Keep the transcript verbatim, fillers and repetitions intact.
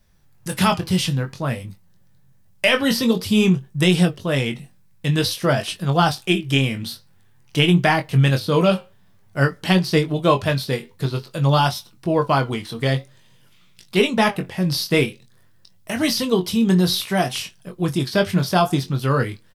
the competition they're playing. Every single team they have played in this stretch, in the last eight games, dating back to Minnesota, or Penn State, we'll go Penn State, because it's in the last four or five weeks, okay? Dating back to Penn State, every single team in this stretch, with the exception of Southeast Missouri,